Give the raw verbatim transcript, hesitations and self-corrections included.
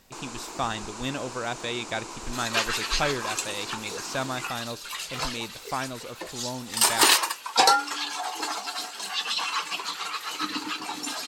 he was fine. The win over F A, you got to keep in mind, that was a tired F A. He made the semifinals, and he made the finals of Cologne in basketball.